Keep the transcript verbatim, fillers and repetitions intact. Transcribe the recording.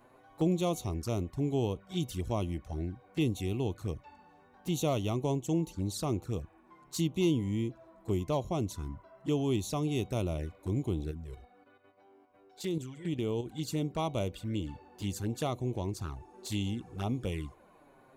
公交场站通过一体化雨棚便捷落客，地下阳光中庭上客，既便于轨道换乘，又为商业带来滚滚人流。建筑预留一千八百平米底层架空广场及南北